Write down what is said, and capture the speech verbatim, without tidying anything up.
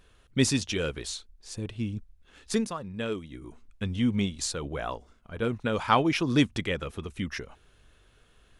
"Missus Jervis," said he, "since I know you, and you me so well, I don't know how we shall live together for the future."